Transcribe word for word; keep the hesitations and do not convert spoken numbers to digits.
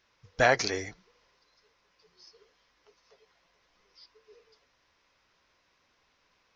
Bagley.